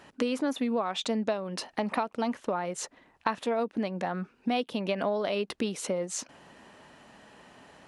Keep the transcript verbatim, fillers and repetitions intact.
These must be washed and boned and cut lengthwise after opening them, making in all eight pieces.